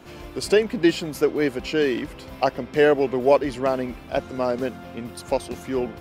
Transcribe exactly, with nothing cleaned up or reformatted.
The steam conditions that we've achieved are comparable to what is running at the moment in fossil fuel